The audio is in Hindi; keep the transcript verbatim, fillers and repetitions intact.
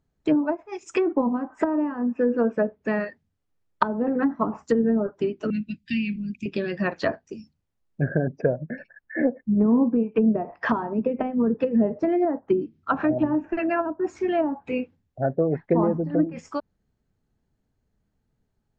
तो वैसे इसके बहुत सारे आंसर्स हो सकते हैं। अगर मैं हॉस्टल में होती तो मैं पक्का ये बोलती कि मैं घर जाती। अच्छा। नो बीटिंग दैट, खाने के टाइम उड़ के घर चले जाती और फिर हाँ। क्लास करने वापस चले आती। हाँ, तो उसके लिए तो हॉस्टल में तुम किसको